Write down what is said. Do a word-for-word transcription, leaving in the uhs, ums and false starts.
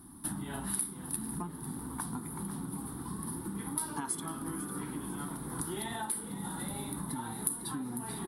Yeah. Fine. Okay. Pastor. Yeah. Two.